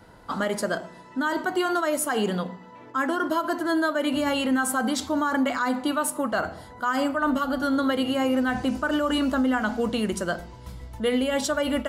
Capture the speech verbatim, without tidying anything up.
മരിച്ചത്. നാൽപ്പത്തിയൊന്ന് വയസ്സായിരുന്നു. അടൂർ ഭാഗത്തു നിന്ന് വരികയായിരുന്ന സതീഷ് കുമാറിന്റെ ആക്ടിവ സ്കൂട്ടർ കായംകുളം ഭാഗത്തു നിന്നും വരികയായിരുന്ന ടിപ്പർ ലോറിയും തമ്മിലാണ് കൂട്ടിയിടിച്ചത്. വെള്ളിയാഴ്ച വൈകിട്ട്